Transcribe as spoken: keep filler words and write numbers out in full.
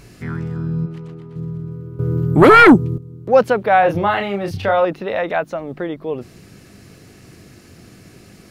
Woo! What's up guys, my name is Charlie. Today I got something pretty cool to